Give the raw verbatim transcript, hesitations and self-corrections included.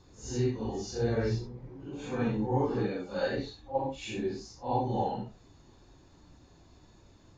Sepal spheres between broadly ovate, obtuse, oblong.